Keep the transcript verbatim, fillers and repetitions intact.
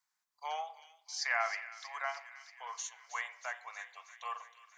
o se aventuran por su cuenta con el doctor